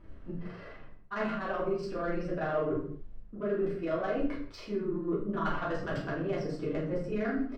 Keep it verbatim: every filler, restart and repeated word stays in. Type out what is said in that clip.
I had all these stories about what it would feel like to not have as much money as a student this year.